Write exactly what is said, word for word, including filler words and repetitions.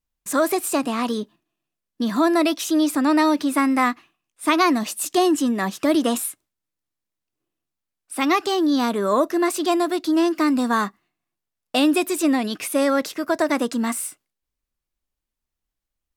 創設者であり、日本の歴史にその名を刻んだ佐賀の七賢人の一人です。佐賀県にある大隈重信記念館では、演説時の肉声を聞くことができます。